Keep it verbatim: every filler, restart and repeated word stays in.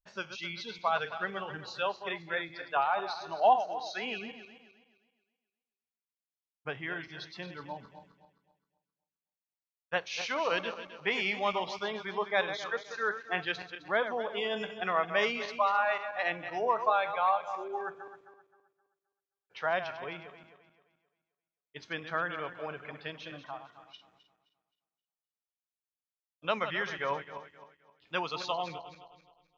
of Jesus by the criminal himself getting ready to die. This is an awful scene. But here is this tender moment. That should be one of those things we look at in Scripture and just revel in and are amazed by and glorify God for. Tragically, it's been turned into a point of contention and controversy. A number of years ago, there was a song